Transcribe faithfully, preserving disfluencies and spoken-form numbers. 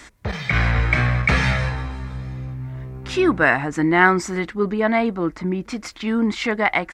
Cuba has announced that it will be unable to meet its June sugar export